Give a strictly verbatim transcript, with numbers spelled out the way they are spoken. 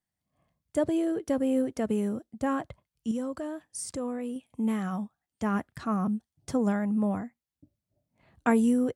w w w dot yoga story now dot com to learn more. Are you